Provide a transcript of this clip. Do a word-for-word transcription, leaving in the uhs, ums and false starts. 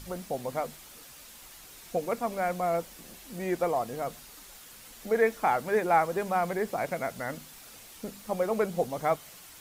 เป็นผมอะครับผมก็ทำงานมาดีตลอดนะครับไม่ได้ขาดไม่ได้ลาไม่ได้มาไม่ได้สายขนาดนั้นทำไมต้องเป็นผมอะครับ